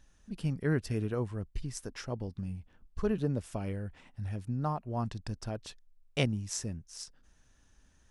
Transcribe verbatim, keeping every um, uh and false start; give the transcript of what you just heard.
became irritated over a piece that troubled me, put it in the fire, and have not wanted to touch any since.